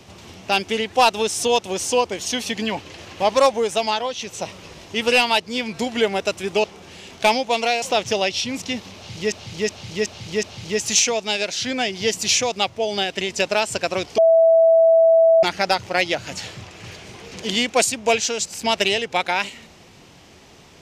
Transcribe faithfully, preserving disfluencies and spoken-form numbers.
Там перепад высот, высоты, всю фигню. Попробую заморочиться и прям одним дублем этот видос. Кому понравилось, ставьте лайчински. Есть, есть, есть, есть, есть еще одна вершина, и есть еще одна полная третья трасса, которую на ходах проехать. И спасибо большое, что смотрели. Пока.